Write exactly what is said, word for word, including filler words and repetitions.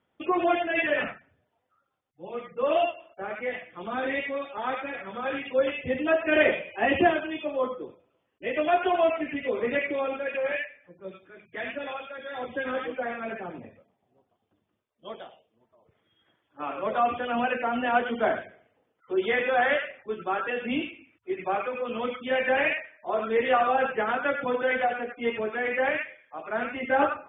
उनको वोट नहीं देना, वोट दो ताकि हमारे को आकर हमारी कोई खिदमत करे, ऐसे आदमी को वोट दो, नहीं तो मत दो वोट किसी को। रिजेक्ट ऑल का जो है, कैंसल ऑल का जो है ऑप्शन आ चुका है हमारे सामने, नोटा हाँ नोटा ऑप्शन हमारे सामने आ चुका है। तो ये जो है कुछ बातें थी, इस बातों को नोट किया जाए और मेरी आवाज जहां तक पहुंचाई जा सकती है पहुंचाई जाए। अपरांती साहब